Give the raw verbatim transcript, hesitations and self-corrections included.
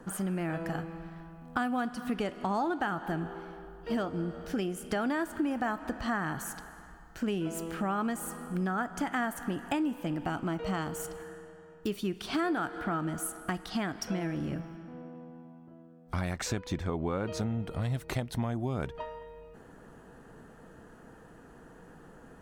in America. I want to forget all about them. Hilton, please don't ask me about the past. Please promise not to ask me anything about my past. If you cannot promise, I can't marry you. I accepted her words, and I have kept my word.